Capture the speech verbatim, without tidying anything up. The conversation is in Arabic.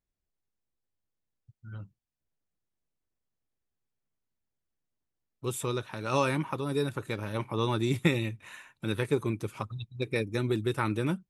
مم. بص اقول لك حاجه، اه ايام حضانه دي انا فاكرها، ايام حضانه دي انا فاكر كنت في حضانه كده كانت جنب البيت عندنا.